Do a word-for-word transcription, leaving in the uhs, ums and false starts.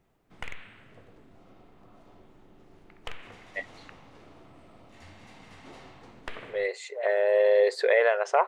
ماشي. آه سؤال انا صح؟